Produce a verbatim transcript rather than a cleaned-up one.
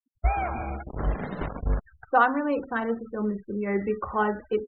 So I'm really excited to film this video because it's